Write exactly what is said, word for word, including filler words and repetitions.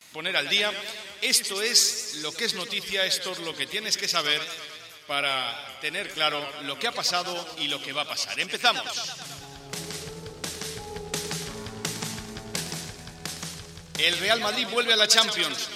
poner al día. Esto es lo que es noticia, esto es lo que tienes que saber para tener claro lo que ha pasado y lo que va a pasar. ¡Empezamos! El Real Madrid vuelve a la Champions.